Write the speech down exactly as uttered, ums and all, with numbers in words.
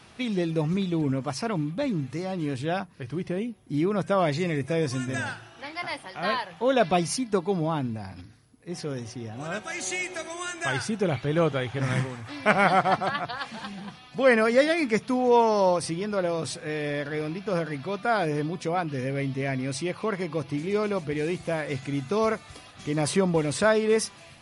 del dos mil uno, pasaron veinte años ya. ¿Estuviste ahí? Y uno estaba allí en el Estadio Centenario. Dan ganas de saltar. Hola, paisito, ¿cómo andan? Eso decía, ¿no? Hola, paisito, ¿cómo andan? Paisito las pelotas, dijeron algunos. Bueno, y hay alguien que estuvo siguiendo a los eh, redonditos de ricota desde mucho antes de veinte años, y es Jorge Costigliolo, periodista, escritor, que nació en Buenos Aires